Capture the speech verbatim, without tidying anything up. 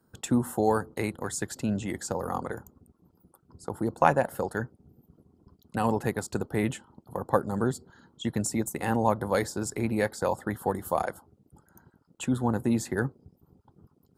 two, four, eight, or sixteen G accelerometer. So if we apply that filter, now it'll take us to the page of our part numbers. As you can see, it's the Analog Devices A D X L three forty-five. Choose one of these here.